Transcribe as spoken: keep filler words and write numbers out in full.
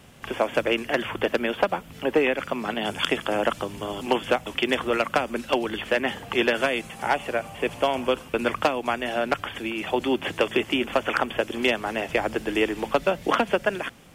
تسعة وسبعين ألف وثلاثمائة وسبعة. هذا رقم معناها الحقيقة رقم مفزع، وكي ناخذ الأرقام من أول السنة إلى غاية عشرة سبتمبر نلقاو معناها نقص في حدود ستة وثلاثين فاصلة خمسة بالمئة معناها في عدد الليالي المقضاة، وخاصة